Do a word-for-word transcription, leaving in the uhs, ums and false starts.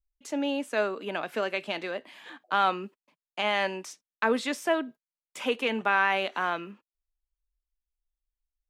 to me. So, you know, I feel like I can't do it. Um, and I was just so taken by, um,